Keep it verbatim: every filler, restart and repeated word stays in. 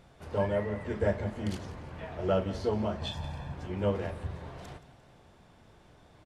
Don't ever get that confused. I love you so much. You know that.